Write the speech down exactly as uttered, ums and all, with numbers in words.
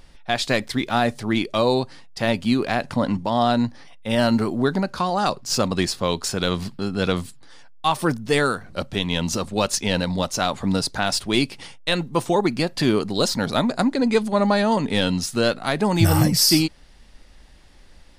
hashtag three I three O, tag you at Clinton Bond, and we're going to call out some of these folks that have that have offered their opinions of what's in and what's out from this past week. And before we get to the listeners, I'm I'm going to give one of my own ins that I don't even nice. see